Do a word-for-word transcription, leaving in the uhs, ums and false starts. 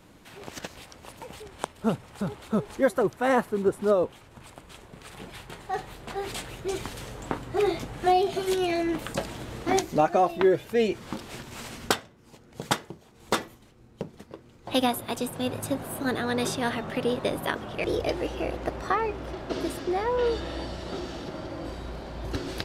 You're so fast in the snow. My hands. Knock off your feet. Hey guys, I just made it to the salon. I want to show you how pretty it is out here. Be over here at the park with the snow.